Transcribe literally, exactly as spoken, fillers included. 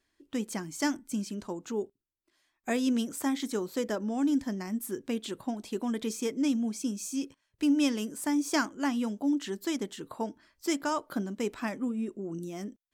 对奖项进行投注。而一名三十九岁的 Mornington 男子被指控提供了这些内幕信息，并面临三项滥用公职罪的指控，最高可能被判入狱五年。